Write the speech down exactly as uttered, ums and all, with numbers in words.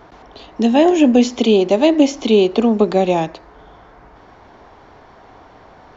давай уже быстрей давай быстрей трубы горят